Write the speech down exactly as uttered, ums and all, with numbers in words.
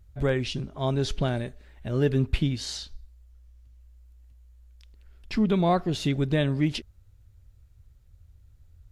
vibration on this planet and live in peace. True democracy would then reach